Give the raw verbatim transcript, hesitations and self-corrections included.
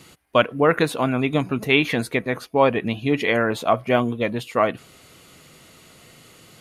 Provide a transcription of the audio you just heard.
But workers on illegal plantations get exploited and huge areas of jungle get destroyed.